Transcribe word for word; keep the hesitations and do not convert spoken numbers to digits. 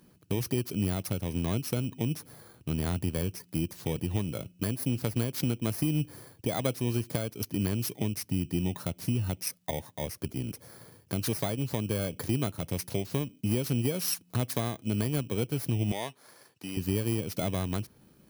Los geht's im Jahr zweitausendneunzehn und, nun ja, die Welt geht vor die Hunde. Menschen verschmelzen mit Maschinen, die Arbeitslosigkeit ist immens und die Demokratie hat's auch ausgedient. Ganz zu schweigen von der Klimakatastrophe. Years and Years hat zwar eine Menge britischen Humor, die Serie ist aber manchmal